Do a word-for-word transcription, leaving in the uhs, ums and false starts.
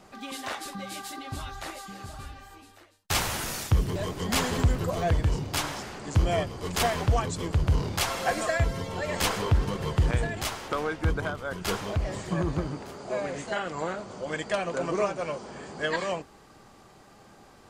It's mad. Frank, I'm watching you. Have you started? Oh, yeah. Hey, it's always good to have extra. Okay. Dominicano, huh? Dominicano, como plátano. De bron.